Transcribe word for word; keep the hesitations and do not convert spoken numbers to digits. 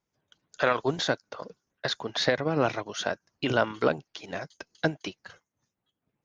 En algun sector es conserva l'arrebossat i l'emblanquinat antic.